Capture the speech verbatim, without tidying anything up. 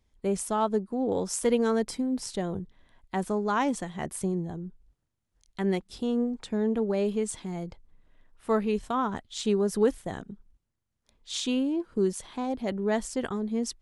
They saw the ghouls sitting on the tombstone, as Eliza had seen them. And the king turned away his head, for he thought she was with them, she whose head had rested on his